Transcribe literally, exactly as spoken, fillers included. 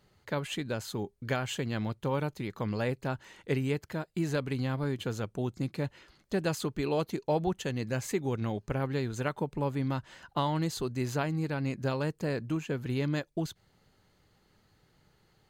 Kavši da su gašenja motora tijekom leta rijetka i zabrinjavajuća za putnike, te da su piloti obučeni da sigurno upravljaju zrakoplovima, a oni su dizajnirani da lete duže vrijeme uz